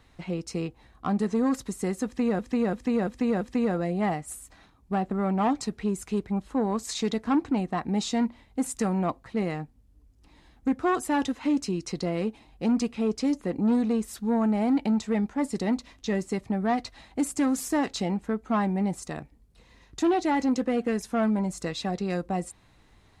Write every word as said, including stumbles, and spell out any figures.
Haiti under the auspices of the of the of the of the of the O A S. Whether or not a peacekeeping force should accompany that mission is still not clear. Reports out of Haiti today indicated that newly sworn-in interim President Joseph Naret is still searching for a prime minister. Trinidad and Tobago's Foreign Minister Shadio Baz